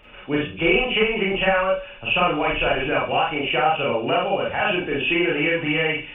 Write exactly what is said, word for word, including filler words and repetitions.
With game-changing talent, Hassan Whiteside is now blocking shots at a level that hasn't been seen in the N B A